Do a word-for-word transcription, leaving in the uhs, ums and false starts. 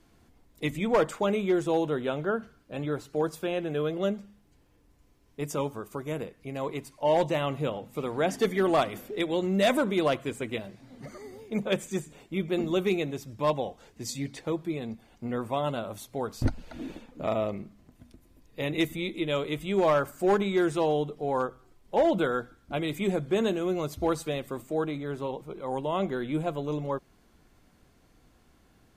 If you are twenty years old or younger and you're a sports fan in New England, it's over. Forget it. You know, it's all downhill for the rest of your life. It will never be like this again. You know, it's just, you've been living in this bubble, this utopian nirvana of sports. Um, and if you, you know, if you are forty years old or older, I mean, if you have been a New England sports fan for forty years old or longer, you have a little more